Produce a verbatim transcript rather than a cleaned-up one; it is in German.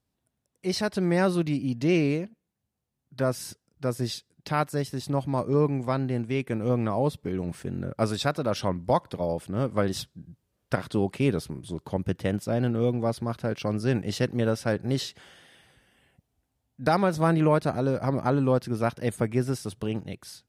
ich hatte mehr so die Idee, dass, dass ich tatsächlich nochmal irgendwann den Weg in irgendeine Ausbildung finde. Also ich hatte da schon Bock drauf, ne, weil ich dachte, okay, das so kompetent sein in irgendwas macht halt schon Sinn. Ich hätte mir das halt nicht, damals waren die Leute alle, haben alle Leute gesagt, ey, vergiss es, das bringt nichts.